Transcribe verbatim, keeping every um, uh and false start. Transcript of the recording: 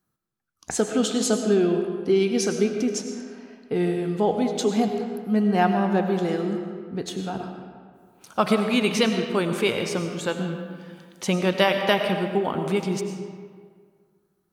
Så pludselig så blev det ikke så vigtigt, øh, hvor vi tog hen, men nærmere, hvad vi lavede, mens vi var der. Og kan du give et eksempel på en ferie, som du sådan tænker, der, der kan beboeren virkelig